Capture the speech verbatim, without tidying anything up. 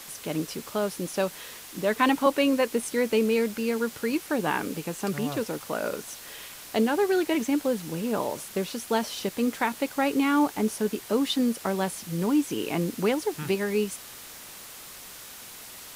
it's getting too close. And so they're kind of hoping that this year they may be a reprieve for them because some oh. beaches are closed. Another really good example is whales. There's just less shipping traffic right now, and so the oceans are less noisy, and whales are hmm. very